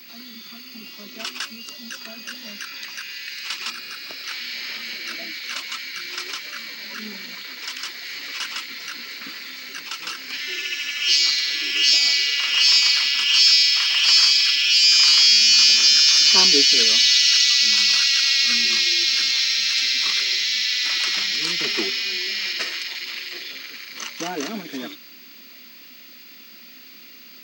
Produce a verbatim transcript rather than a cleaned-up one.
ข้ามเฉยๆเหรอนี่จะตูดว่าแล้วมันขยับ